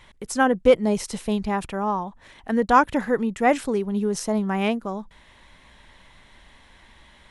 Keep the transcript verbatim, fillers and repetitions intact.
It's not a bit nice to faint after all, and the doctor hurt me dreadfully when he was setting my ankle.